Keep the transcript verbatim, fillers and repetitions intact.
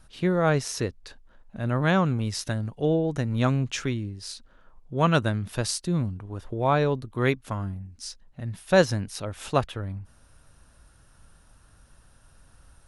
Here I sit, and around me stand old and young trees, one of them festooned with wild grapevines, and pheasants are fluttering.